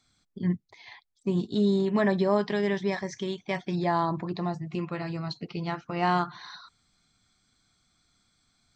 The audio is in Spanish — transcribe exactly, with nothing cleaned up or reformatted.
Mm. Sí, y bueno, yo otro de los viajes que hice hace ya un poquito más de tiempo, era yo más pequeña, fue a